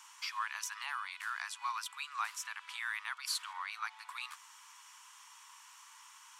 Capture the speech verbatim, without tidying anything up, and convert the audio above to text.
short as the narrator, as well as green lights that appear in every story, like the green...